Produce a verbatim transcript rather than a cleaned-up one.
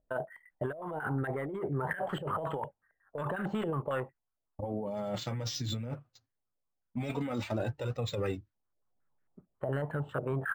اللي هو ما ما جالي ما خدتش الخطوه. هو كام سيزون طيب؟ هو خمس سيزونات، مجمل الحلقات تلاتة وسبعين. تلاتة وسبعين